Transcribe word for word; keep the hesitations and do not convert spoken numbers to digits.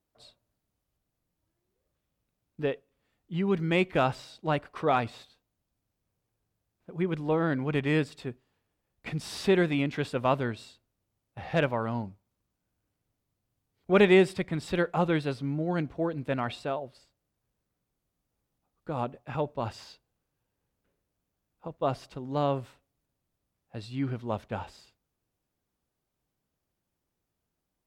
that you would make us like Christ, that we would learn what it is to consider the interests of others ahead of our own, what it is to consider others as more important than ourselves. God, help us. Help us to love as you have loved us.